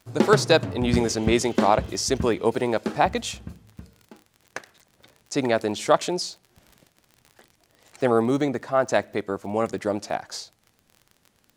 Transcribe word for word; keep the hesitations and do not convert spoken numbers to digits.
The first step in using this amazing product is simply opening up the package, taking out the instructions, then removing the contact paper from one of the drum tacks.